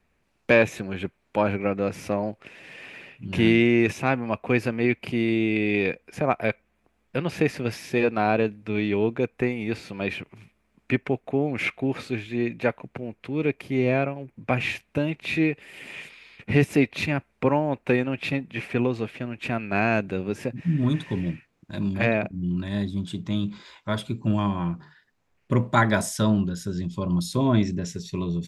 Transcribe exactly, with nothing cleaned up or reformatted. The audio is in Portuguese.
péssimos de pós-graduação, Uhum. que, sabe, uma coisa meio que, sei lá, é- eu não sei se você na área do yoga tem isso, mas pipocou uns cursos de, de acupuntura que eram bastante receitinha pronta e não tinha de filosofia, não tinha nada. Você Muito comum. É muito é, comum, né? A gente tem, eu acho que com a propagação dessas informações e dessas filosofias,